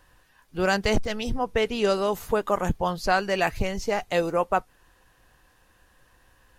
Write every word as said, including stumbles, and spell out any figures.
Durante este mismo período fue corresponsal de la agencia Europa Press.